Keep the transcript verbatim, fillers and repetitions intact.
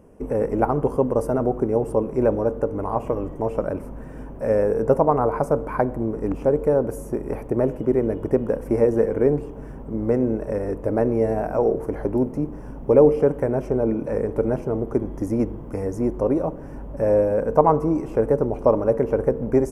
اللي عنده خبرة سنة ممكن يوصل إلى مرتب من عشرة ل اتناشر ألف. ده طبعا على حسب حجم الشركة، بس احتمال كبير انك بتبدأ في هذا الرينج من تمانية او في الحدود دي، ولو الشركة ناشونال انترناشونال ممكن تزيد بهذه الطريقة. طبعا دي الشركات المحترمة، لكن شركات بيرس